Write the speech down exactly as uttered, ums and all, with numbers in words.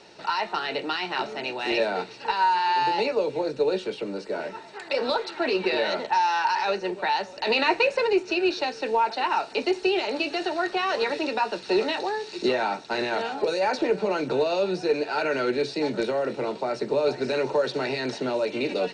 I find, at my house anyway. Yeah. Uh, the meatloaf was delicious from this guy. It looked pretty good. Yeah. Uh, I was impressed. I mean, I think some of these T V chefs should watch out. If this C N N gig doesn't work out, you ever think about the Food Network? Yeah, I know. You know. Well, they asked me to put on gloves, and I don't know, it just seemed bizarre to put on plastic gloves, but then, of course, my hands smell like meatloaf.